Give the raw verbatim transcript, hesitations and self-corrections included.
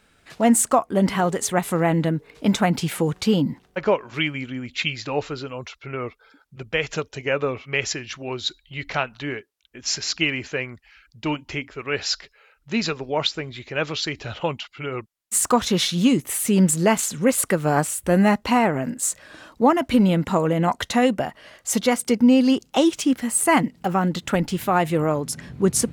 when Scotland held its referendum in twenty fourteen. I got really, really cheesed off as an entrepreneur. The Better Together message was, you can't do it. It's a scary thing. Don't take the risk. These are the worst things you can ever say to an entrepreneur. Scottish youth seems less risk-averse than their parents. One opinion poll in October suggested nearly eighty percent of under twenty-five-year-olds would support